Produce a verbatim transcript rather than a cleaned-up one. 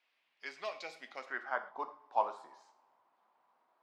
is not just because we've had good policies.